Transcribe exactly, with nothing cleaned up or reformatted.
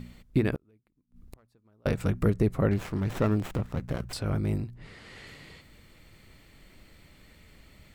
you know, like parts of my life, like birthday parties for my son and stuff like that. So, I mean,